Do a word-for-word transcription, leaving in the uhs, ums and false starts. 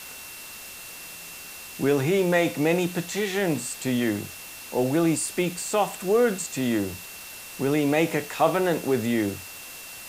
Will he make many petitions to you? Or will he speak soft words to you? Will he make a covenant with you?